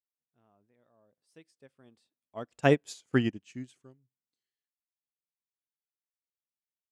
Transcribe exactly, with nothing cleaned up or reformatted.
Uh, there are six different archetypes for you to choose from.